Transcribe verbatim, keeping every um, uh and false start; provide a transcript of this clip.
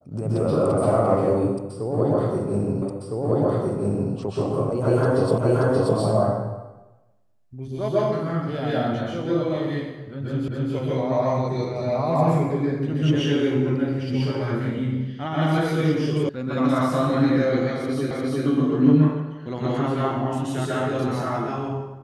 ده بتبقى فرق عالي قوي. رواية تحت الجن، رواية تحت الجن، شكرا. اي حاجه تصنع، اي حاجه تصنع. بالظبط فهمت ايه يعني، عشان كده بقول لك ايه، انت تقرا عرض كده انا عارف ان كل مشاغل وكلنا في الشغل هنجيب، انا عايز اسوي الشغل لان انا مع الساعه ثمانية كده بحب بس بس دول كلهم، ولو هنعرف نلعب نص ساعه كده ولا ساعه على القهوه